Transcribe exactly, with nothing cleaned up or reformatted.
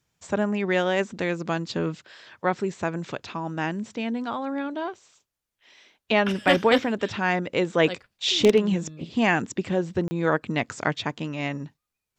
suddenly realize that there's a bunch of roughly seven foot tall men standing all around us. And my boyfriend at the time is like, like shitting his pants because the New York Knicks are checking in